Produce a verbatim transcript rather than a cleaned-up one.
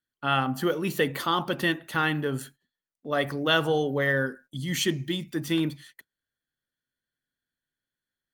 um, to at least a competent kind of like level where you should beat the teams.